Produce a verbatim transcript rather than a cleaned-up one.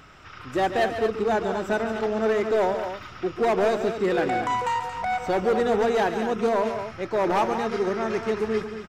यातायात करुवा जनसाधारण मन एक उकुआ भय सृष्टि है। सबुदिन भली आज एक अभावन दुर्घटना देखा